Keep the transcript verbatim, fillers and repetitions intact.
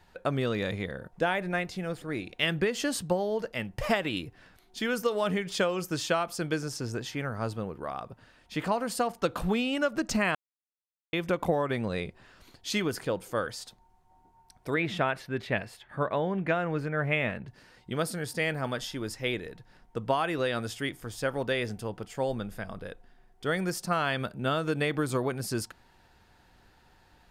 Amelia here. Died in nineteen oh three. Ambitious, bold, and petty. She was the one who chose the shops and businesses that she and her husband would rob. She called herself the queen of the town, behaved accordingly. She was killed first. Three shots to the chest. Her own gun was in her hand. You must understand how much she was hated. The body lay on the street for several days until a patrolman found it. During this time, none of the neighbors or witnesses